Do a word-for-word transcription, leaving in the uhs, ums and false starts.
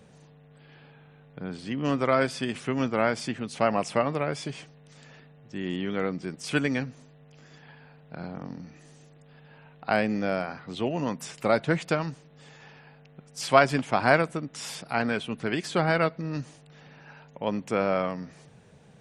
siebenunddreißig, fünfunddreißig und zweimal zweiunddreißig. Die Jüngeren sind Zwillinge. Ein Sohn und drei Töchter. Zwei sind verheiratet, eine ist unterwegs zu heiraten. Und äh,